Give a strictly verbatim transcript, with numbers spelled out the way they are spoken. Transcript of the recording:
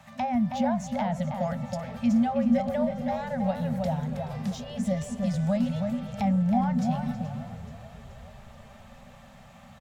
And just as important is knowing that no matter what you've done, Jesus is waiting and wanting